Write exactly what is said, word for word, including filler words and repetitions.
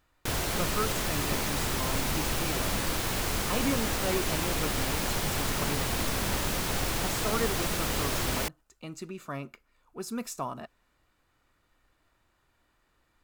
The first thing that comes to mind is Halo. I didn't play any of the games specifically. I started with the first one, and to be frank, was mixed on it.